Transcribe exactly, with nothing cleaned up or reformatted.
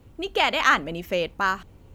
นี่แกได้อ่านแมนิเฟสป่ะ